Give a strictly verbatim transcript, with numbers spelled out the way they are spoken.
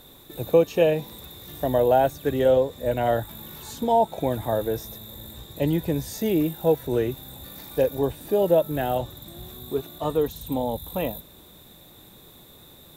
Lecoche from our last video and our small corn harvest. And you can see, hopefully, that we're filled up now with other small plants.